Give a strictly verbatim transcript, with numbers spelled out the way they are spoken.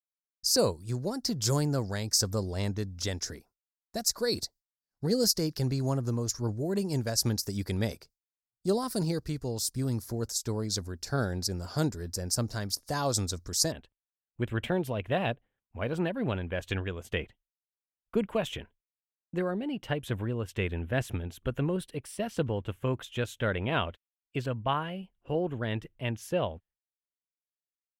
So, you want to join the ranks of the landed gentry. That's great. Real estate can be one of the most rewarding investments that you can make. You'll often hear people spewing forth stories of returns in the hundreds and sometimes thousands of percent. With returns like that, why doesn't everyone invest in real estate? Good question. There are many types of real estate investments, but the most accessible to folks just starting out is a buy, hold rent, and sell